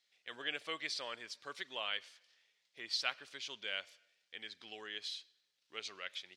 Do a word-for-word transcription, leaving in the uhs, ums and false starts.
And we're going to focus on his perfect life, his sacrificial death, and his glorious resurrection.